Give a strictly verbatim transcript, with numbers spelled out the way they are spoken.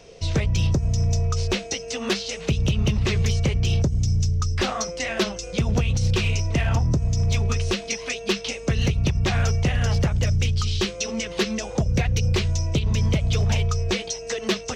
Ready, step into my Chevy, aiming very steady. Calm down, you ain't scared now. You accept your fate, you can't relate, you bow down. Stop that bitchy shit, you never know who got the clip. Aiming at your head, dead, gonna put